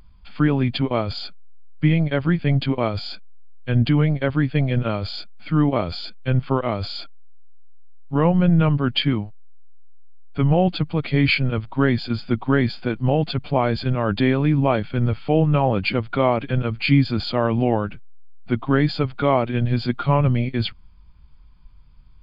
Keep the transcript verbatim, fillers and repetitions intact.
freely to us, being everything to us, and doing everything in us, through us, and for us. Roman number two. The multiplication of grace is the grace that multiplies in our daily life in the full knowledge of God and of Jesus our Lord. The grace of God in His economy is